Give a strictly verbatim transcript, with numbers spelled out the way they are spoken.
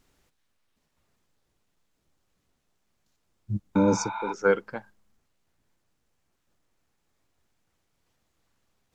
Ah, súper cerca.